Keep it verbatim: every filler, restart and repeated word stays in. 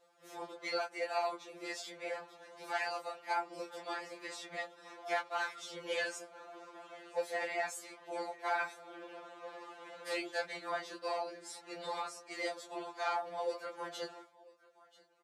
Fundo bilateral de investimento que vai alavancar muito mais investimento que a parte chinesa oferece colocar trinta bilhões de dólares e nós iremos colocar uma outra quantidade.